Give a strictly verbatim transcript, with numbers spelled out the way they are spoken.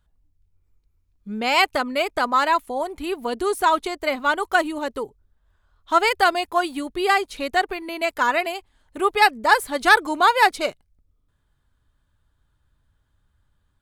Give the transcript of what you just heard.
મેં તમને તમારા ફોનથી વધુ સાવચેત રહેવાનું કહ્યું હતું. હવે તમે કોઈ યુ.પી.આઈ. છેતરપિંડીને કારણે રૂપિયા દસ હજાર ગુમાવ્યા છે.